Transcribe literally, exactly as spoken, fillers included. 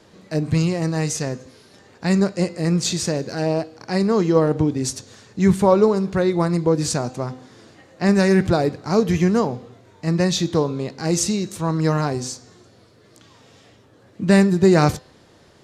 And me, and I said, I know, and she said, I, I know you are a Buddhist. You follow and pray Guanyin Bodhisattva. And I replied, how do you know? And then she told me, I see it from your eyes. Then the day after,